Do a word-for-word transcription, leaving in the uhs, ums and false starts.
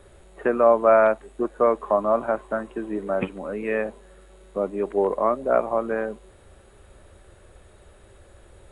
تلاوت دو تا کانال هستن که زیر مجموعه رادیو قرآن در حال